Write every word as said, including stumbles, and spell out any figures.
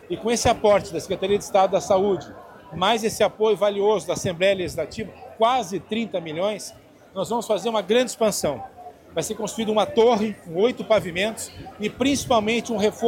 E com esse aporte da Secretaria de Estado da Saúde, mais esse apoio valioso da Assembleia Legislativa, quase trinta milhões, nós vamos fazer uma grande expansão. Vai ser construída uma torre com oito pavimentos e principalmente um reforço